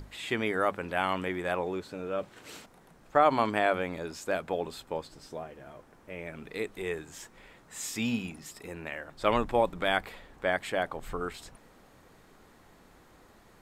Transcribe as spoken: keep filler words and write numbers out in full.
shimmy her up and down. Maybe that'll loosen it up. Problem I'm having is that bolt is supposed to slide out, and it is seized in there. So I'm going to pull out the back back shackle first.